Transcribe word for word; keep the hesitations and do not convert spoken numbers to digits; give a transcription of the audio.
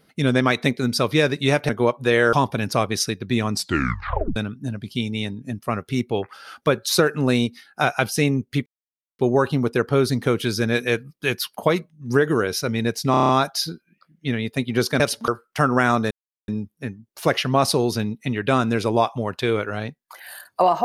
you know, they might think to themselves, yeah, that you have to go up there, confidence, obviously, to be on stage in a, in a bikini and in front of people. But certainly uh, I've seen people working with their posing coaches, and it, it it's quite rigorous. I mean, it's not, you know, you think you're just going to have some turn around and, and, and flex your muscles and, and you're done. There's a lot more to it, right? Oh,